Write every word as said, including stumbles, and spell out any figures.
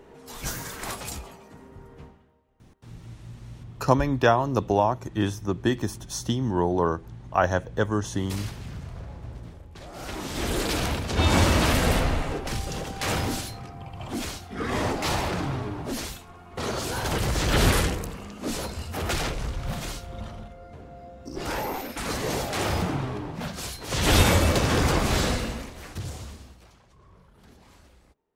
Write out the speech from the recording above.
Coming down the block is the biggest steamroller I have ever seen.